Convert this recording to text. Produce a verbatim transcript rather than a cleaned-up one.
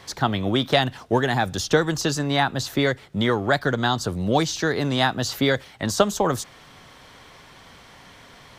This coming weekend, we're going to have disturbances in the atmosphere, near record amounts of moisture in the atmosphere, and some sort of